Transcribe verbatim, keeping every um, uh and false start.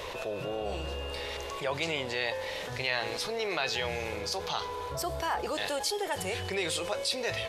보고 여기는 이제 그냥 손님 맞이용 소파. 소파? 이것도 네. 침대가 돼? 근데 이거 소파 침대 돼요.